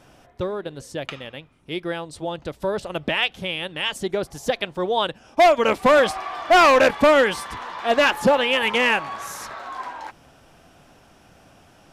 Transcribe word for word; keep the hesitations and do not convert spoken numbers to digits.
third in the second inning. He grounds one to first on a backhand. Massey goes to second for one. Over to first. Out at first. And that's how the inning ends.